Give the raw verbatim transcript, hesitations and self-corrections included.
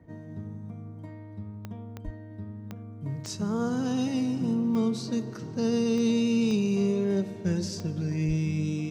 Time moves the clay irreversibly.